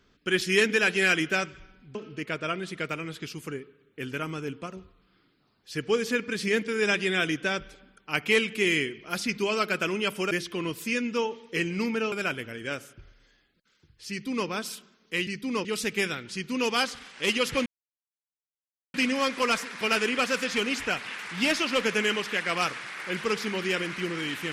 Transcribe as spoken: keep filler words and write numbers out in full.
President de la Generalitat de catalanes y catalanas que sufre el drama del paro. ¿Se puede ser presidente de la Generalitat aquel que ha situado a Cataluña fuera desconociendo el número de la legalidad? Si tú no vas, si tú no, ellos se quedan. Si tú no vas, ellos continúan con, las, con la deriva secesionista. Y eso es lo que tenemos que acabar el próximo día veintiuno de diciembre.